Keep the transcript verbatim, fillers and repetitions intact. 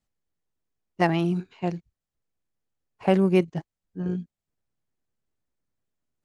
تمام، حلو. حلو جدا. مم.